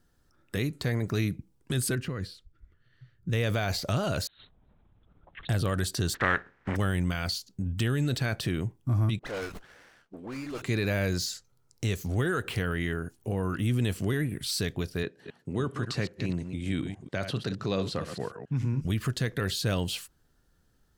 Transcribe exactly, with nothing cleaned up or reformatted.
they technically, it's their choice. They have asked us as artists to start wearing masks during the tattoo uh-huh. because we look at it as if we're a carrier or even if we're sick with it, we're protecting you. That's what the gloves are for. Mm-hmm. We protect ourselves